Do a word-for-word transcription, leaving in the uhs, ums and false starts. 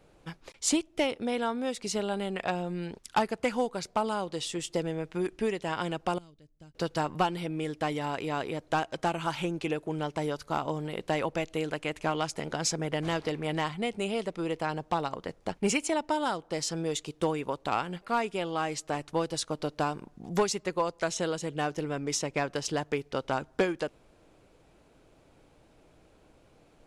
Sitten meillä on myöskin sellainen äm, aika tehokas palautesysteemi. Me pyydetään aina palautetta tota, vanhemmilta ja, ja, ja tarhahenkilökunnalta, jotka on, tai opettajilta, ketkä on lasten kanssa meidän näytelmiä nähneet, niin heiltä pyydetään aina palautetta. Niin sitten siellä palautteessa myöskin toivotaan kaikenlaista, että voitaisiko, tota, voisitteko ottaa sellaisen näytelmän, missä käytäisiin läpi tota, pöytä